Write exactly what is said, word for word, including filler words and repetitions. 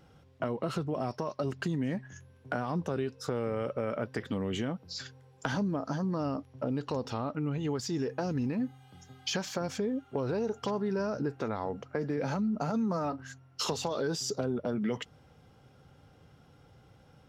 أو أخذ وإعطاء القيمة عن طريق التكنولوجيا. أهم أهم نقاطها إنه هي وسيلة آمنة شفافة وغير قابلة للتلاعب. هذه أهم أهم خصائص البلوك